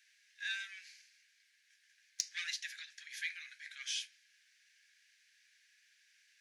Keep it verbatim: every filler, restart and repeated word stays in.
Um, well, it's difficult to put your finger on it because